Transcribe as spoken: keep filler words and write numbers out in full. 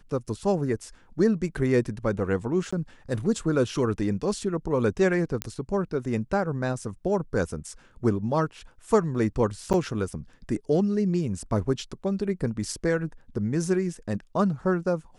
of the Soviets will be created by the revolution, and which will assure the industrial proletariat of the support of the entire mass of poor peasants, will march firmly towards socialism, the only means by which the country can be spared the miseries and unheard of